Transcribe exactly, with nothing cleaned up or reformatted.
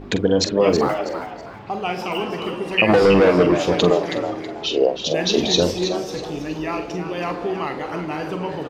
تبنى اسماء Allah ya sa wanda ke kusa ga Allah da rubutu dan sake nan ya tuba ya koma ga Allah ya zama